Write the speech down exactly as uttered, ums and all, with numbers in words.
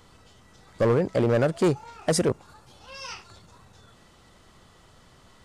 Tolurin eliminor ki? Esrup.